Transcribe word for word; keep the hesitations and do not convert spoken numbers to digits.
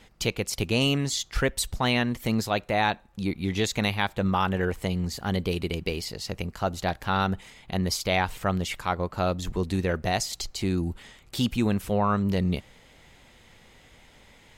tickets to games, trips planned, things like that. You're just going to have to monitor things on a day-to-day basis. I think Cubs dot com and the staff from the Chicago Cubs will do their best to keep you informed and